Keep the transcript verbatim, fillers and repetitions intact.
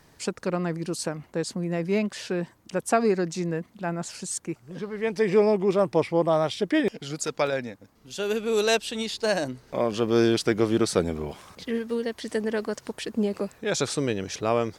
przed koronawirusem. To jest mój największy dla całej rodziny, dla nas wszystkich. Żeby więcej zielonogórzan poszło na nasze szczepienie. Rzucę palenie. Żeby był lepszy niż ten. O, żeby już tego wirusa nie było. Żeby był lepszy ten rok od poprzedniego. Jeszcze w sumie nie myślałem.